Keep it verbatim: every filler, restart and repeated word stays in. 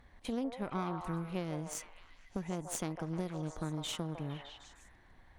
She linked her arm through his. Her head sank a little upon his shoulder.